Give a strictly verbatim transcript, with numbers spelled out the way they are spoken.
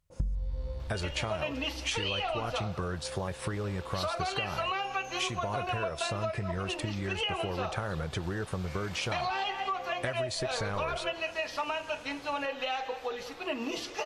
As a child, she liked watching birds fly freely across the sky. She bought a pair of Sun Conures two years before retirement to rear from the bird shop. Every six hours,